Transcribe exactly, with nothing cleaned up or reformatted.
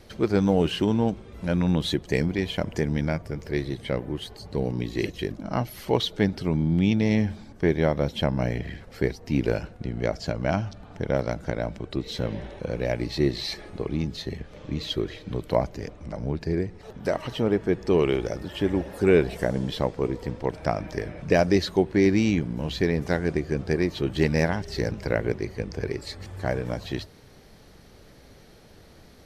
Început în nouăzeci și unu, în unu septembrie și am terminat în treizeci august două mii zece. A fost pentru mine perioada cea mai fertilă din viața mea, perioada în care am putut să-mi realizez dorințe, visuri, nu toate, dar multele, de a face un repertoriu, de a aduce lucrări care mi s-au părut importante, de a descoperi o serie întreagă de cântăreți, o generație întreagă de cântăreți, care în acest